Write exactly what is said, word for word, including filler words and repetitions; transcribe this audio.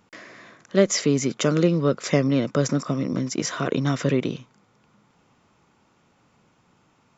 Let's face it, juggling work, family and personal commitments is hard enough already.